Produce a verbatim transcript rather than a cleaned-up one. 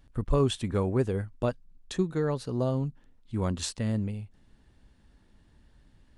proposed to go with her, but two girls alone, you understand me.